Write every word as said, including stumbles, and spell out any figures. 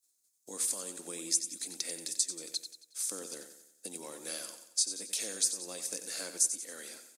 or find ways that you can tend to it further than you are now, so that it cares for the life that inhabits the area.